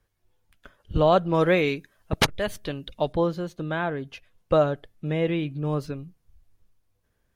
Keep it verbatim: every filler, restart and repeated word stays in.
Lord Moray, a Protestant, opposes the marriage, but Mary ignores him.